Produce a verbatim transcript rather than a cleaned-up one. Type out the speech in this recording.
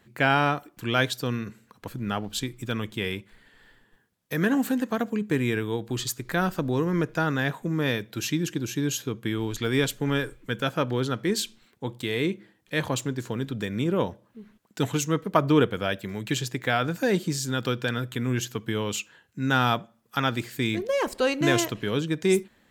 Τουλάχιστον από αυτή την άποψη ήταν ok. Εμένα μου φαίνεται πάρα πολύ περίεργο που ουσιαστικά θα μπορούμε μετά να έχουμε τους ίδιους και τους ίδιους ηθοποιούς. Δηλαδή, ας πούμε, μετά θα μπορείς να πεις ok, έχω ας πούμε τη φωνή του Ντενίρο, τον χρησιμοποιώ παντού ρε παιδάκι μου, και ουσιαστικά δεν θα έχεις δυνατότητα ένα καινούριος ηθοποιός να αναδειχθεί ναι, αυτό είναι... νέος ηθοποιός, γιατί